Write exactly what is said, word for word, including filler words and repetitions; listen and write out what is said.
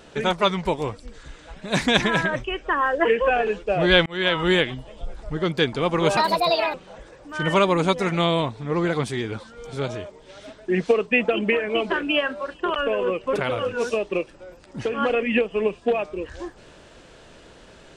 Te estás esperando un poco. Ah, ¿qué tal? ¿Qué tal está? Muy bien, muy bien, muy bien. Muy contento, va por vosotros. Si no fuera por vosotros no, no lo hubiera conseguido. Eso es así. Y por ti también, por ti hombre. también, por todos, por todos, por todos vosotros. Sois maravillosos los cuatro.